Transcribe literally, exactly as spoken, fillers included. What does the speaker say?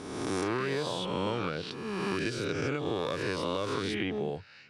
This moment is pitiful of his lovers people.